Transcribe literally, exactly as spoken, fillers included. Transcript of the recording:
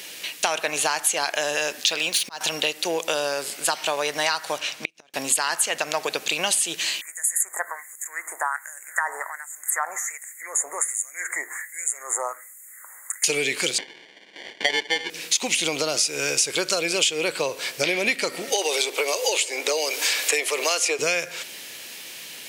ta organizacija Čelin. Smatram da je tu zapravo jedna jako bitna organizacija, da mnogo doprinosi i da se svi trebamo potruditi da i dalje ona funkcioniše. Imao sam dosta zamjerki vezano za Crveni krst. Skupštinom danas sekretar izašao i rekao da nema nikakvu obavezu prema opštini da on te informacije daje.